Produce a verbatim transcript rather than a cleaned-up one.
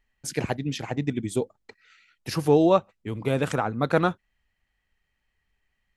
ماسك الحديد مش الحديد اللي بيزقك. تشوفه هو يقوم جاي داخل على المكنه،